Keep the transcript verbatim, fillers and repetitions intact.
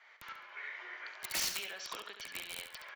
сбер а сколько тебе лет